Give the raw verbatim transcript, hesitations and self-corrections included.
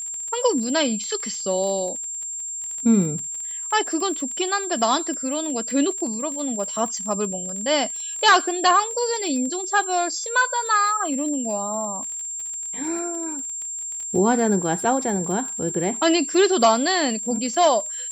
한국 문화에 익숙했어. 응. 아니, 그건 좋긴 한데 나한테 그러는 거야. 대놓고 물어보는 거야. 다 같이 밥을 먹는데. 야, 근데 한국에는 인종차별 심하잖아. 이러는 거야. 뭐 하자는 거야? 싸우자는 거야? 왜 그래? 아니, 그래서 나는 거기서